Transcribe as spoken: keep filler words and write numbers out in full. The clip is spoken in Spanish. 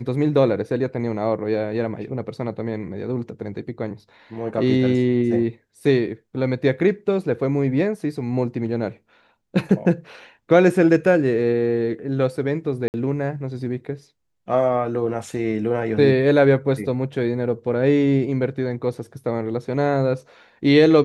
mil dólares. Él ya tenía un ahorro, ya, ya era may- una persona también media adulta, treinta y pico años. Muy capitalista, sí. Y sí, le metí a criptos, le fue muy bien, se hizo multimillonario. Oh. ¿Cuál es el detalle? Eh, los eventos de Luna, no sé si ubicas. Ah, Luna, sí, Luna y Sí, Osni. él había puesto Sí. mucho dinero por ahí, invertido en cosas que estaban relacionadas, y él lo